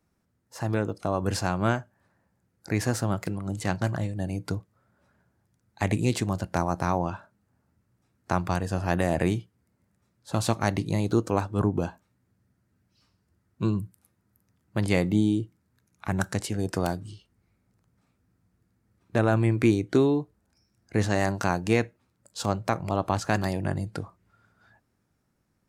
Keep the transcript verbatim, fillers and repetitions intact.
Sambil tertawa bersama, Risa semakin mengencangkan ayunan itu. Adiknya cuma tertawa-tawa. Tanpa Risa sadari, sosok adiknya itu telah berubah. Hmm, menjadi anak kecil itu lagi. Dalam mimpi itu, Risa yang kaget sontak melepaskan ayunan itu.